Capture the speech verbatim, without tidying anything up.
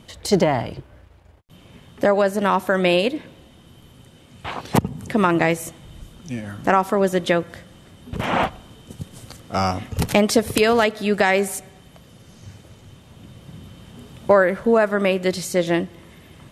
today? There was an offer made. Come on, guys. Yeah. That offer was a joke. Uh, and to feel like you guys or whoever made the decision